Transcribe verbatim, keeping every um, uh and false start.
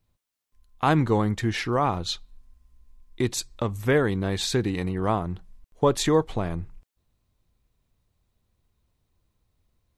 I'm going to Shiraz. It's a very nice city in Iran. What's your plan?